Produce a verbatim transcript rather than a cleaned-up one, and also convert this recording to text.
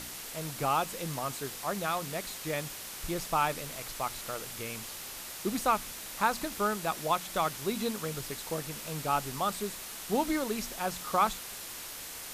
and Gods and Monsters are now next-gen P S five and Xbox Scarlet games. Ubisoft has confirmed that Watch Dogs Legion, Rainbow Six Quarantine, and Gods and Monsters will be released as cross